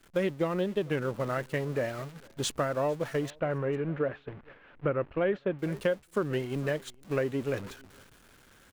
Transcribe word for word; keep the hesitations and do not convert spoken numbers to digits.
They had gone into dinner when I came down, despite all the haste I made in dressing, but a place had been kept for me next Lady Linton.